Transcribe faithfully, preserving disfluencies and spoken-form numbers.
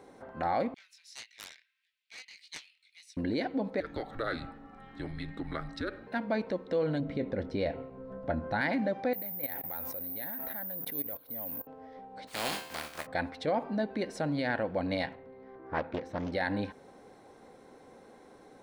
ដោយសម្លៀកបំពាក់កក់ក្ដៅខ្ញុំមានកម្លាំងចិត្តដើម្បីទប់ទល់នឹងភាពត្រជាក់ប៉ុន្តែនៅពេលដែលអ្នកបានសន្យាថានឹងជួយដល់ខ្ញុំខ្ញុំបានប្រកាន់ភ្ជាប់នៅពាក្យសន្យារបស់អ្នកហើយពាក្យសន្យានេះ